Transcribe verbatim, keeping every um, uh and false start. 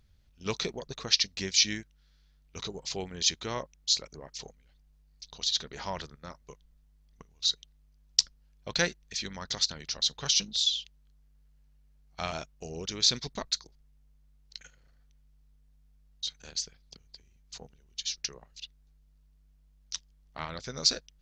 Look at what the question gives you, look at what formulas you've got, select the right formula. Of course, it's going to be harder than that, but we'll see. Okay, if you're in my class now, you try some questions, uh, or do a simple practical. Uh, so there's the, the, the formula we just derived. And I think that's it.